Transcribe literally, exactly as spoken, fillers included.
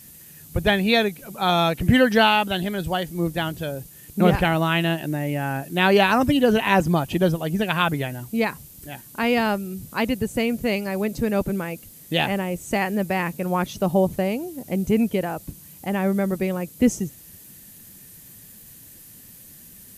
But then he had a uh, computer job. Then him and his wife moved down to North yeah. Carolina, and they uh, now, yeah, I don't think he does it as much. He does it like he's like a hobby guy now. Yeah, yeah. I um I did the same thing. I went to an open mic. Yeah. And I sat in the back and watched the whole thing and didn't get up. And I remember being like, "This is."